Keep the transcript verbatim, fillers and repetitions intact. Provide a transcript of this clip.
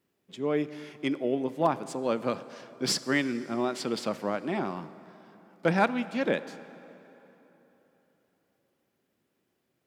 Joy in all of life. It's all over the screen and all that sort of stuff right now. But how do we get it?